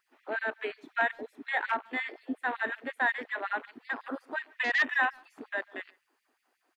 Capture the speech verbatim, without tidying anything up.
अ, page पर उसपे आपने इन सवालों के सारे जवाब लिखे और उसको एक पैराग्राफ की सूरत में